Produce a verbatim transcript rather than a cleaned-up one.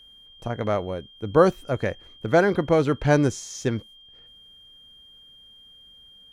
Talk about what the birth. Okay, the veteran composer penned the symphony.